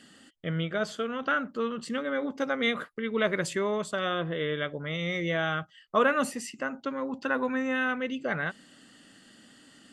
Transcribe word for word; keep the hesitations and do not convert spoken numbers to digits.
En mi caso, no tanto, sino que me gusta también películas graciosas, eh, la comedia. Ahora no sé si tanto me gusta la comedia americana.